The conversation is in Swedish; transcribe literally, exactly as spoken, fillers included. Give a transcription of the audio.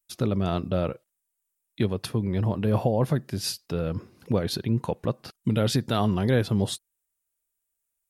ställa med där jag var tvungen att ha, där jag har faktiskt eh, Wiser inkopplat. Men där sitter en annan grej som måste